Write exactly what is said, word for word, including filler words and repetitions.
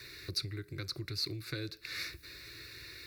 Zum Glück ein ganz gutes Umfeld.